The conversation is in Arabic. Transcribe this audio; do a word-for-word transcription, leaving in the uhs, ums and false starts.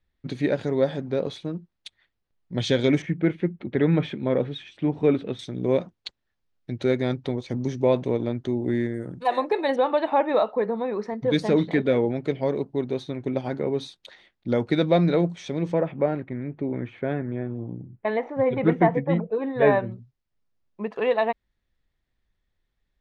انت في اخر واحد ده اصلا ما شغلوش فيه بيرفكت، وتقريبا ما ش- ما رقصوش سلو خالص اصلا، اللي هو انتوا يا جدعان انتوا ما بتحبوش بعض ولا انتوا ايه؟ لا ممكن بالنسبه لهم برضه الحوار بيبقى awkward، هما بيبقوا center كنت of لسه اقول attention. كده، هو ممكن الحوار اوكورد اصلا كل حاجه، اه بس لو كده بقى من الاول كنتوا تعملوا فرح بقى، لكن انتوا مش فاهم يعني. كان لسه ظاهر لي بنت على البيرفكت تيك توك دي بتقول لازم. بتقول الاغاني